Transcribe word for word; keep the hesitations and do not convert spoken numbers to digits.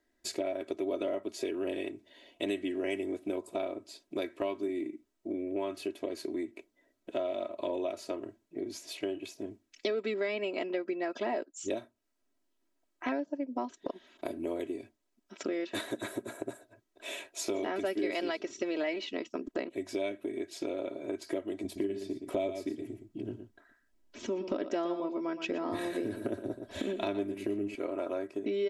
sky, but the weather app would say rain, and it'd be raining with no clouds, like probably once or twice a week, uh, all last summer. It was the strangest thing. It would be raining and there would be no clouds? Yeah. How is that even possible? I have no idea. That's weird. So sounds like you're in like a simulation or something. Exactly. It's uh, it's government conspiracy, cloud seeding, you know. Someone put a dome over Montreal. I'm in the Truman Show and I like it.